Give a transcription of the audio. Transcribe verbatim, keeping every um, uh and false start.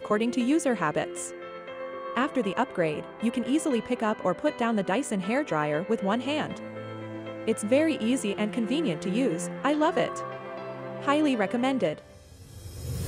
according to user habits. After the upgrade, you can easily pick up or put down the Dyson hairdryer with one hand. It's very easy and convenient to use. I love it. Highly recommended.